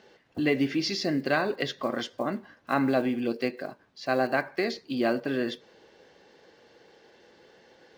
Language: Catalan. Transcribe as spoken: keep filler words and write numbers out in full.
L'edifici central es correspon amb la biblioteca, sala d'actes i altres espais.